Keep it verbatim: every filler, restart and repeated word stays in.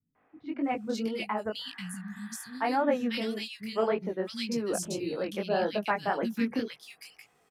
to connect with me as a I know that you can relate to this too, Katie, like, the the fact that, like, you can